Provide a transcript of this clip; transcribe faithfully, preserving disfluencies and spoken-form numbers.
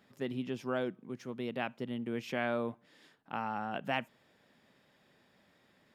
that he just wrote, which will be adapted into a show. Uh, that